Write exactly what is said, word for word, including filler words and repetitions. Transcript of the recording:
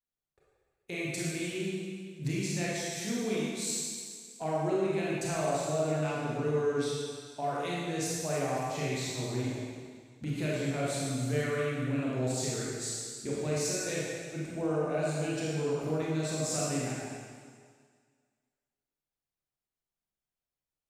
And to me, these next two weeks are really going to tell us whether or not the Brewers are in this playoff chase for real. Because you have some very winnable series. You'll play, if we're, as mentioned, we're recording this on Sunday night.